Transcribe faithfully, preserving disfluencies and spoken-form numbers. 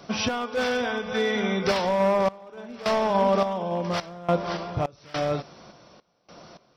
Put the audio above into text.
شب دیدار یار آمد پس از